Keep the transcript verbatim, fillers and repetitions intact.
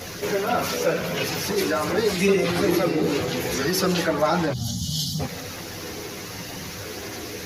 यही सब निकलवा देना।